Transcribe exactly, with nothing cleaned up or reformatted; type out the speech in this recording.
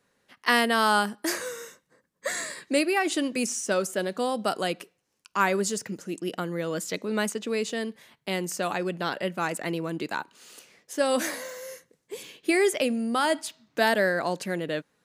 And uh, maybe I shouldn't be so cynical, but like I was just completely unrealistic with my situation. And so I would not advise anyone do that. So here's a much better alternative.